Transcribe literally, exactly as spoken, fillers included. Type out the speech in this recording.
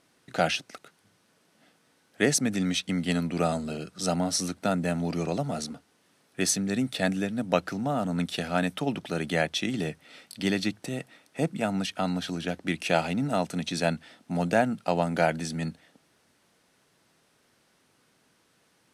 Karşıtlık. Resmedilmiş imgenin durağanlığı zamansızlıktan dem vuruyor olamaz mı? Resimlerin kendilerine bakılma anının kehaneti oldukları gerçeğiyle gelecekte hep yanlış anlaşılacak bir kahinin altını çizen modern avantgardizmin